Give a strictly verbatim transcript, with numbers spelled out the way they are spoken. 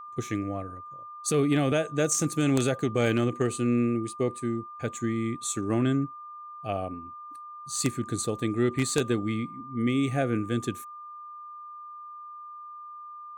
pushing water uphill. So, you know, that, that sentiment was echoed by another person we spoke to, Petri Suronen, um, Seafood Consulting Group. He said that we may have invented